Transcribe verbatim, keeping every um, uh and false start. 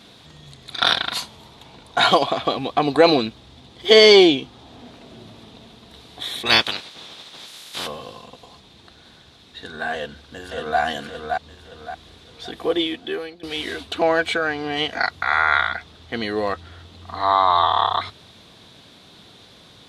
I'm, I'm a gremlin. Hey! Flapping. Oh. She's lying. She's lying. She's lying. It's like, what are you doing to me? You're torturing me. Ah, ah. Hear me roar. Ah.